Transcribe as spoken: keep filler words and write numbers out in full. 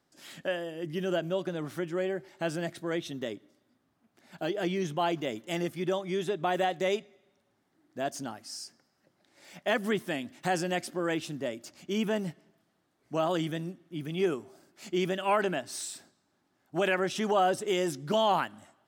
Uh, you know that milk in the refrigerator has an expiration date, a, a use-by date. And if you don't use it by that date, that's nice. Everything has an expiration date. Even, well, even, even you. Even Artemis, whatever she was, is gone.